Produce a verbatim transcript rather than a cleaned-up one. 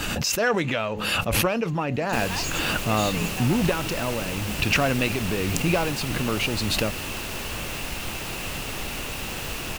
There we go. A friend of my dad's um, moved out to L A to try to make it big. He got in some commercials and stuff.